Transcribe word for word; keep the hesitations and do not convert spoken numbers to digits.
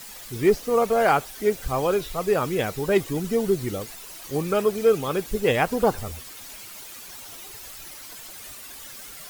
রেস্তোরাঁটায় আজকের খাবারের স্বাদে আমি এতটাই চমকে উঠেছিলাম, অন্যান্য দিনের মানের থেকে এতটা খারাপ।